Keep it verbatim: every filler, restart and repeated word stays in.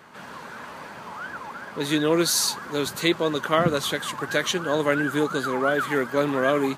As you notice, those tape on the car, that's extra protection. All of our new vehicles that arrive here at Glenmorowdy